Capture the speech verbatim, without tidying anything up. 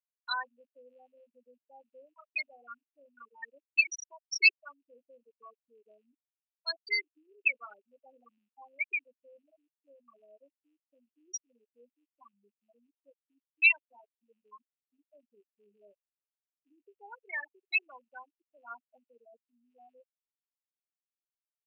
आज विक्टोरिया में गुज़श्ता दो माह के दौरान कोरोना वायरस के सबसे कम केसेस रिकॉर्ड किए गए हैं। पच्चीस जून के बाद ये पहला मौका है कि विक्टोरिया में कोरोना वायरस के सैंतीस नए केसेस सामने आए हैं, जबकि छह अफराद की मौत भी हो चुकी है। दूसरी तरफ रियासत में लॉकडाउन के खिलाफ एहतजाज होने वाले